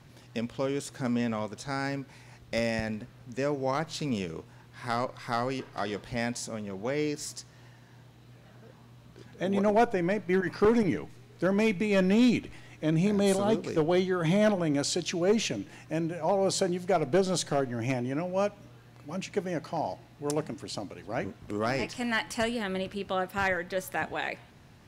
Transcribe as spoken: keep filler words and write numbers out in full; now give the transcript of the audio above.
Employers come in all the time, and they're watching you. How, how are your pants on your waist? And you know what? They may be recruiting you. There may be a need. And he Absolutely. may like the way you're handling a situation. And all of a sudden, you've got a business card in your hand. You know what? Why don't you give me a call? We're looking for somebody, right? Right. I cannot tell you how many people I've hired just that way.